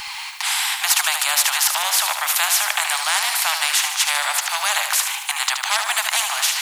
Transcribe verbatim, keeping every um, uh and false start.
Mister Mengistu is also a professor and the Lannan Foundation Chair of Poetics in the Department of English